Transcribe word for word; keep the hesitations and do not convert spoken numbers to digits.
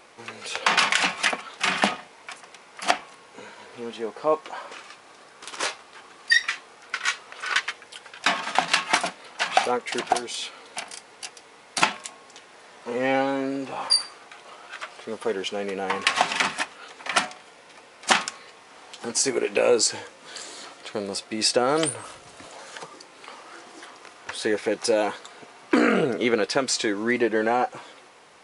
Und here's your cup. Shock troopers. And King of Fighters ninety-nine. Let's see what it does. Turn this beast on. See if it uh, even attempts to read it or not.